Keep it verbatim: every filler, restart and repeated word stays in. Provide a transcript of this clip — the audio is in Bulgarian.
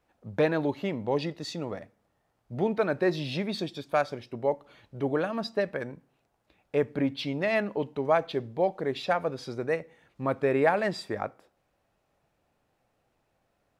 Бен Елохим, Божиите синове. Бунта на тези живи същества срещу Бог до голяма степен е причинен от това, че Бог решава да създаде материален свят